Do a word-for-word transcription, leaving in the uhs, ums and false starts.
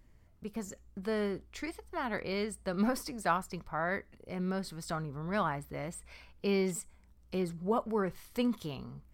Because the truth of the matter is, the most exhausting part, and most of us don't even realize this, is is what we're thinking